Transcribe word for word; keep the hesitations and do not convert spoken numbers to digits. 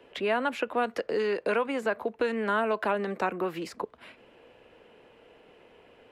Czy ja na przykład y, robię zakupy na lokalnym targowisku.